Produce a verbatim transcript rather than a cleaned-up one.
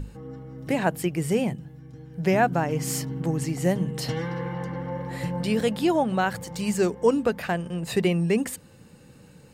Wer hat sie gesehen? Wer weiß, wo sie sind? Die Regierung macht diese Unbekannten für den links